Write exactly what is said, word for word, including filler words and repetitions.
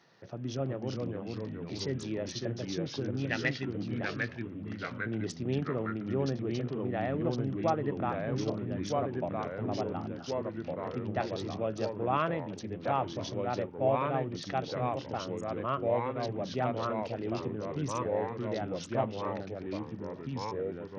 fabbisogno a Vordino che si aggira sui trentacinquemila metri cubi, un investimento da un milione e duecentomila euro con il quale detrae un solido rapporto con la vallata. L'attività che si svolge a Polane, vicinità, può sembrare povera o di scarsa importanza, ma guardiamo anche alle ultime notizie, utile allo scopo